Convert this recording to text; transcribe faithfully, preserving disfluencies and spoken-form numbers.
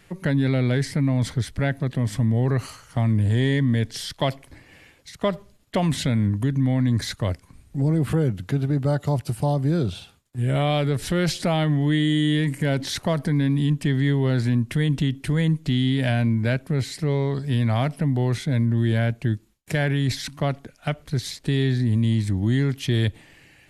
Kan julle luister na ons gesprek wat ons vanmôre gaan hê met Scott. Scott Thompson. Good morning, Scott. Morning, Fred. Good to be back after five years. Yeah, the first time we got Scott in an interview was in twenty twenty, and that was still in Hartenbos, and we had to carry Scott up the stairs in his wheelchair